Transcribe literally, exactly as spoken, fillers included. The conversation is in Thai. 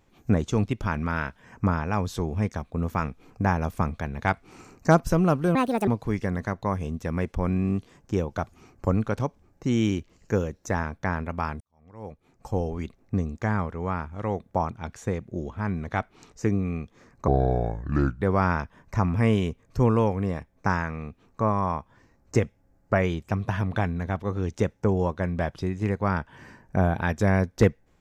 ในช่วงที่ผ่านมามาเล่าสู่ให้กับคุณผู้ฟังได้รับฟังกันนะครับครับสำหรับเรื่องที่เราจะมาคุยกันนะครับก็เห็นจะไม่พ้นเกี่ยวกับผลกระทบที่เกิดจากการระบาดของโรคโควิด สิบเก้า หรือว่าโรคปอดอักเสบอู่ฮั่นนะครับซึ่งก็เรียกได้ว่าทำให้ทั่วโลกเนี่ยต่างก็เจ็บไปตามๆกันนะครับก็คือเจ็บตัวกันแบบที่เรียกว่าเอ่ออาจจะเจ็บ